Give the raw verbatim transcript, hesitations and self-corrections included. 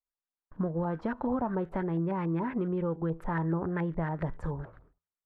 mũgwanja kũhũra maita na inyanya nĩ mĩrongo ĩtano na ithathatũ.